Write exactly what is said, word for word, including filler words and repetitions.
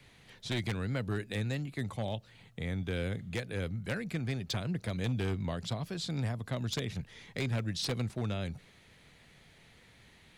So you can remember it, and then you can call and uh, get a very convenient time to come into Mark's office and have a conversation. eight hundred, seven four nine